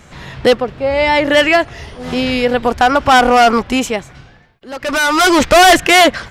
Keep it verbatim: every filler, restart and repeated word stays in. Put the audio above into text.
de por qué hay riesgas y reportando para robar noticias. Lo que más me gustó es que